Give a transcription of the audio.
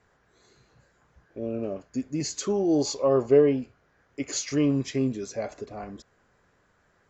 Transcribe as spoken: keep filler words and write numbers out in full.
I don't know. Th these tools are very extreme changes half the time.